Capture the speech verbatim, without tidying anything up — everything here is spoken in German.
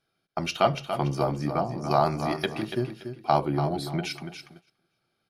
Am Strand von Sansibar sahen sie etliche Pavillons mit Stuck.